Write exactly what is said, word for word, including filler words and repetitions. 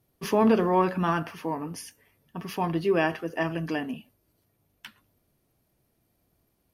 Performed at a Royal Command performance and performed a duet with Evelyn Glennie.